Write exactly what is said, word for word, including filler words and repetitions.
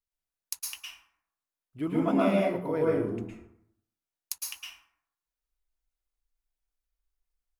Joluo mang'eny ok ohero otu.